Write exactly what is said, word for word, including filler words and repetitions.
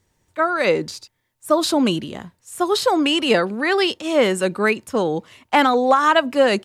discouraged. Social media. Social media really is a great tool and a lot of good